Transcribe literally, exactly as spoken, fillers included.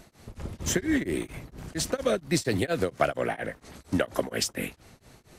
Sí, estaba diseñado para volar, no como este.